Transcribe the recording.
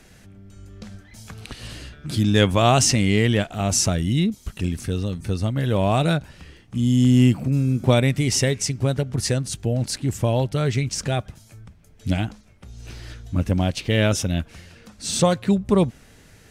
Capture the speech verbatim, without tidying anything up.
que levassem ele a sair, porque ele fez, fez uma melhora, e com quarenta e sete, cinquenta por cento dos pontos que falta, a gente escapa, né? Matemática é essa, né? Só que o problema